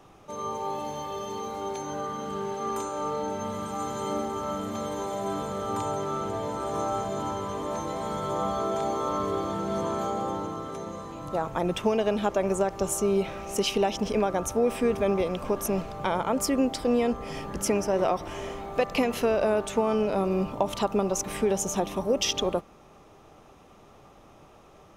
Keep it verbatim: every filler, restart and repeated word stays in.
Ja, eine Turnerin hat dann gesagt, dass sie sich vielleicht nicht immer ganz wohl fühlt, wenn wir in kurzen äh, Anzügen trainieren, beziehungsweise auch Wettkämpfe äh, turnen. Ähm, oft hat man das Gefühl, dass es halt verrutscht oder